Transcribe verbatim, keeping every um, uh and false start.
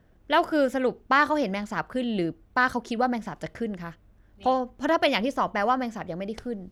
แล้วคือสรุปป้าเขาเห็นแมงสาบขึ้นหรือป้าเขาคิดว่าแมงสาบจะขึ้นคะเพราะเพราะถ้าเป็นอย่างที่สองแปลว่าแมงสาบยังไม่ได้ขึ้น